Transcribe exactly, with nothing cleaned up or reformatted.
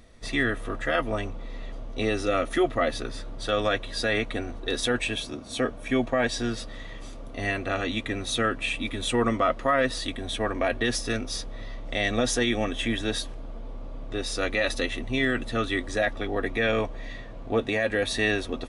here for traveling is uh, fuel prices. So like say it can it searches the fuel prices, and uh, you can search you can sort them by price, you can sort them by distance, and let's say you want to choose this this uh, gas station here. It tells you exactly where to go, what the address is, what the